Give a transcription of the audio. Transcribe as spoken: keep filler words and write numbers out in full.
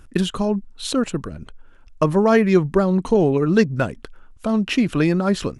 It is called surturbrand, a variety of brown coal or lignite, found chiefly in Iceland.